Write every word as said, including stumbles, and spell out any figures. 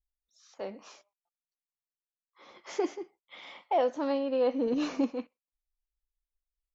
Sei. Eu também iria rir.